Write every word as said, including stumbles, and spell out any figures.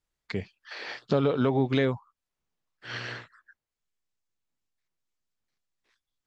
¿Qué? No, lo, lo googleo.